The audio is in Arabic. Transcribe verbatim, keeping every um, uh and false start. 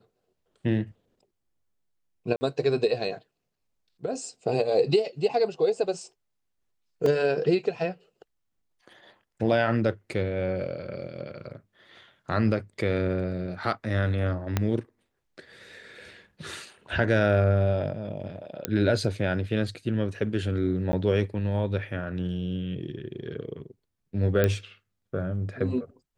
امم. لما انت كده تضايقها يعني. بس فدي دي حاجه مش كويسه، بس آه، هي كده الحياه. والله عندك آه، عندك آه، حق يعني يا عمور. حاجة للأسف يعني في ناس كتير ما بتحبش الموضوع يكون واضح يعني مباشر، فاهم؟ تحب مم.